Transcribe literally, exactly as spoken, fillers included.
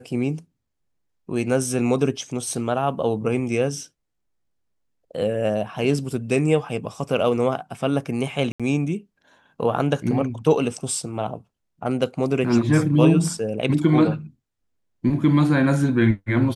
يمين، وينزل مودريتش في نص الملعب او ابراهيم دياز. آه، هيظبط الدنيا وهيبقى خطر قوي ان هو قفل لك الناحيه اليمين دي. وعندك دي ماركو تقل في نص الملعب، عندك مودريتش انا شايف ان هو وسيبايوس، آه، لعيبه ممكن كوره. م- ممكن مثلا ينزل بلينجهام